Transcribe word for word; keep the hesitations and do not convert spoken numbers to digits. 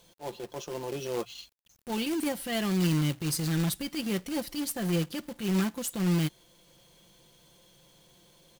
Όχι, από όσο γνωρίζω όχι. Πολύ ενδιαφέρον είναι επίσης να μας πείτε γιατί αυτή η σταδιακή αποκλιμάκωση των μέτρων.